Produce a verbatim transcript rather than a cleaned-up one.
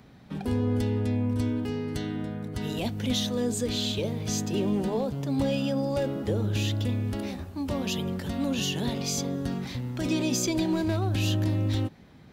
Я пришла за счастьем, вот мои ладошки. Боженька, ну жалься, поделись немножко.